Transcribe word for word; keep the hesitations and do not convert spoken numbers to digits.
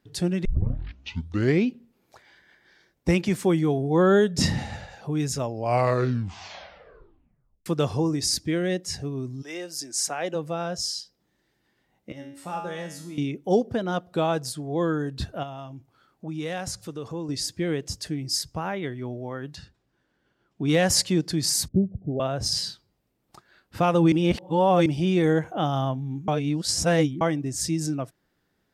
Opportunity today. Thank you for your word, who is alive, for the Holy Spirit who lives inside of us. And Father, as we open up God's word, um, we ask for the Holy Spirit to inspire your word. We ask you to speak to us. Father, we need God here. Um, you say you are in the season of